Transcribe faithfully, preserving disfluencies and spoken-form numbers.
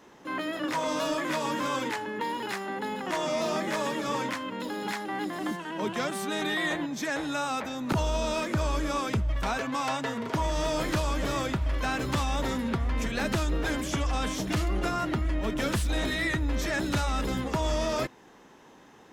Oy oy oy. Oy oy oy. O gözlerin celladım. Oy oy oy. Fermanım. Oy oy oy. Dermanım. Küle döndüm şu aşkından. O gözlerin celladım. Oy.